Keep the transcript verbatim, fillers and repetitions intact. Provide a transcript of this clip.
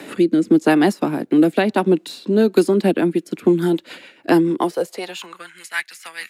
zufrieden ist mit seinem Essverhalten oder vielleicht auch mit ne, Gesundheit irgendwie zu tun hat, ähm, aus ästhetischen Gründen sagt, es soll